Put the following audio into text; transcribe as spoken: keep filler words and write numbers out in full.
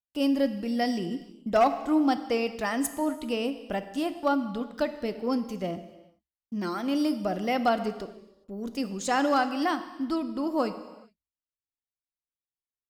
ಕೇಂದ್ರದ್ ಬಿಲ್ಲಲ್ಲಿ doctor ಮತ್ತೆ ಟ್ರಾನ್ಸ್‌ಪೋರ್ಟ್‌ಗೆ ಪ್ರತ್ಯೇಕ್ವಾಗ್ ದುಡ್ಡ್ ಕಟ್ಬೇಕು ಅಂತಿದೆ. ನಾನಿಲ್ಲಿಗ್ ಬರ್ಲೇಬಾರ್ದಿತ್ತು. ಪೂರ್ತಿ ಹುಷಾರೂ ಆಗಿಲ್ಲ, ದುಡ್ಡೂ ಹೋಯ್ತು.